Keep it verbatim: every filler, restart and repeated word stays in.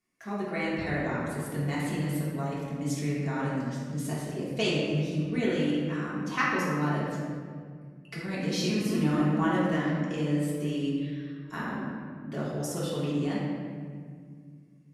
Called the grand paradox. It's the messiness of life, the mystery of God, and the necessity of faith. And he really um, tackles a lot of current issues, you know, and one of them is the um, the whole social media